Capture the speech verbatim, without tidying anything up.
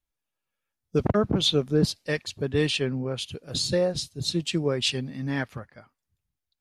The purpose of this expedition was to assess the situation in Africa.